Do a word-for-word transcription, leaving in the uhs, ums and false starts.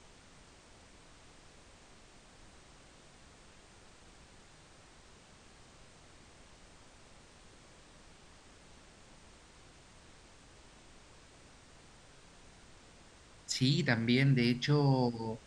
Sí, también, de hecho.